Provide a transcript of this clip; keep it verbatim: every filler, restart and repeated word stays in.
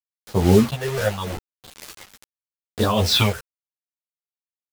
gewoon te nemen en dan ja, een soort